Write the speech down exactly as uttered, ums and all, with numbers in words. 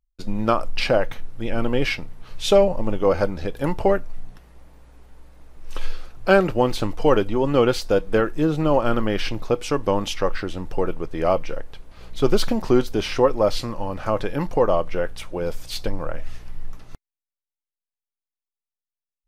does not check the animation. So I'm going to go ahead and hit import. And once imported, you will notice that there is no animation clips or bone structures imported with the object. So this concludes this short lesson on how to import objects with Stingray.